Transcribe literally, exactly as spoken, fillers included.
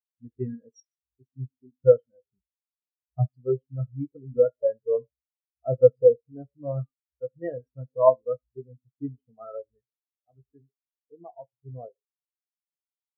mit denen es sich nicht gut hört. Hast du wirklich noch nie von ihm gehört, Ben John? Also das höre ich zum ersten Mal. Das Meer ist mein Zuhause, was deswegen interessiert mich normalerweise nicht. Aber ich bin immer offen für Neues.